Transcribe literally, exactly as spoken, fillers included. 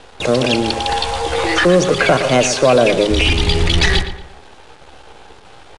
and prove the Croc has swallowed him.